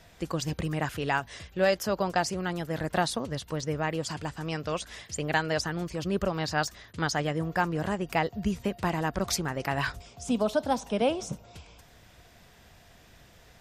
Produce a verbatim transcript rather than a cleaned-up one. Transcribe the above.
de primera fila. Lo ha hecho con casi un año de retraso, después de varios aplazamientos, sin grandes anuncios ni promesas, más allá de un cambio radical, dice, para la próxima década. Si vosotras queréis,